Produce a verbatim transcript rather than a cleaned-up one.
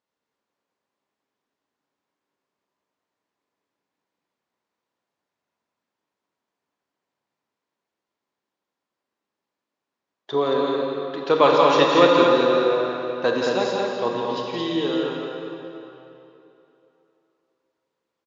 Toi, heu, toi, par exemple, chez toi, tu as des tu as des snacks, genre des biscuits, heu?